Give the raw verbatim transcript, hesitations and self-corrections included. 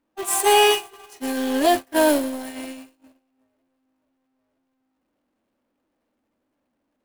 Say to look away.